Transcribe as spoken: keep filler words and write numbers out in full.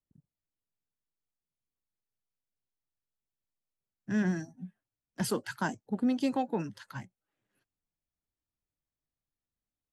うん。あ、そう、高い。国民健康保険も高い。